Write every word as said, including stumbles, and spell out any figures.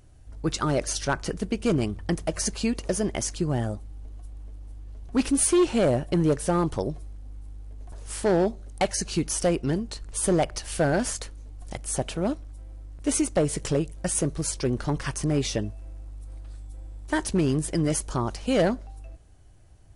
which I extract at the beginning and execute as an S Q L. We can see here in the example, for execute statement, select first, et cetera. This is basically a simple string concatenation. That means in this part here,